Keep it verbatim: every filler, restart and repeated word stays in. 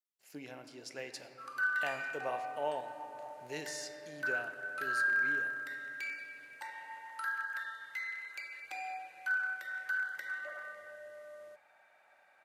three hundred years later. And above all, this Ida is real.